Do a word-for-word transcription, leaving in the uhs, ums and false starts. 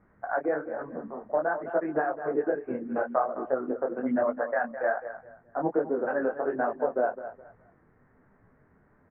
ئەگەر خۆدا شەڕی دا خۆی دەرکەین لە ساڵ لە سەر زەمینەوەتەکان کە هەموو کەس دەزانێت لە شەڕی ناوخۆدا